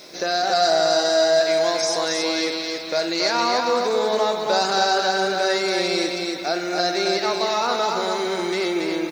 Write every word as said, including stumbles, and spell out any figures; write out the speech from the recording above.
والصيف فليعبدوا رب هذا البيت الذي أطعمهم